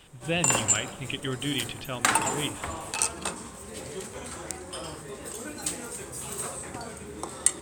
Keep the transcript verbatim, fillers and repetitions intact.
Then you might think it your duty to tell me the truth.